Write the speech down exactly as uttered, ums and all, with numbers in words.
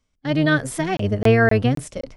I do not say that they are against it.